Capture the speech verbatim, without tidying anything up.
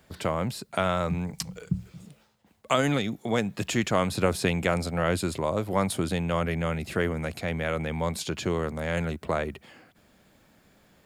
times. Um, only when the two times that I've seen Guns N' Roses live, once was in nineteen ninety-three when they came out on their Monster Tour and they only played